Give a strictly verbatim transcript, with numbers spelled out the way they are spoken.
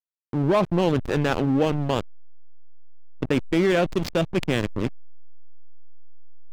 rough moments in that one month. But they figured out some stuff mechanically.